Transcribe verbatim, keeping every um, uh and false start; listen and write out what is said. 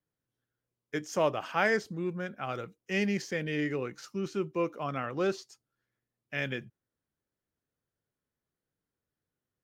It saw the highest movement out of any San Diego exclusive book on our list, and it